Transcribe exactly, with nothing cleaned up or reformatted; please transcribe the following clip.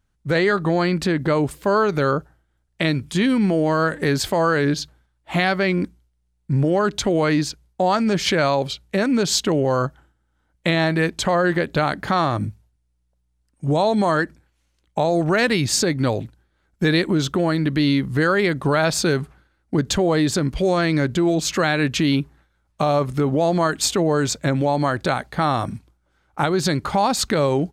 they are going to go further and do more as far as having more toys on the shelves in the store and at Target dot com. Walmart already signaled that it was going to be very aggressive with toys, employing a dual strategy of the Walmart stores and Walmart dot com. I was in Costco